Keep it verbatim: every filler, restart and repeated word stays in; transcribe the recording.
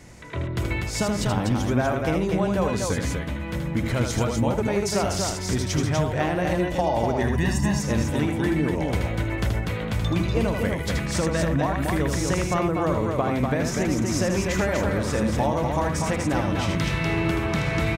sometimes without anyone noticing. Because what motivates us is to help Anna and Paul with their business and fleet renewal. We innovate so that Mark feels safe on the road by investing in semi-trailers and auto parts technology.